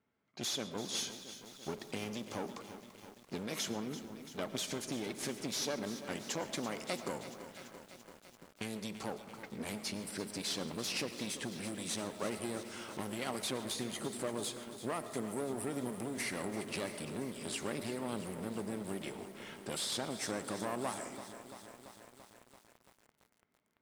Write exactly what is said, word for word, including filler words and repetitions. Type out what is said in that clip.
The Symbols with Andy Pope. The next one, that was fifty-eight fifty-seven, I Talked to My Echo. Andy Pope, nineteen fifty-seven. Let's check these two beauties out right here on the Alex Augustine's Goodfellas Rock and Roll Rhythm and Blues Show with Jackie Nunez right here on Remember Them Radio, the soundtrack of our lives.